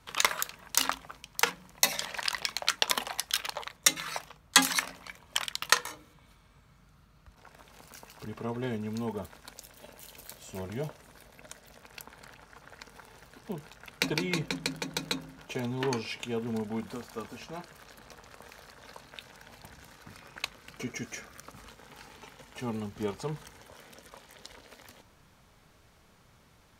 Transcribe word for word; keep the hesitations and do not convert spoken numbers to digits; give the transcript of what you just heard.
Приправляю немного солью. Ну, три чайные ложечки, я думаю, будет достаточно. Чуть-чуть черным перцем.